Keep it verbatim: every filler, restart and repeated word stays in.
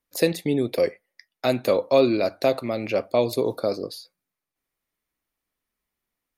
Cent minutoj, antaŭ ol la tagmanĝa paŭzo okazos.